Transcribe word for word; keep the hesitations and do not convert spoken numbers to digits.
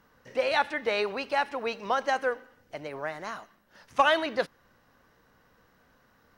Day after day, week after week, month after, and they ran out. Finally,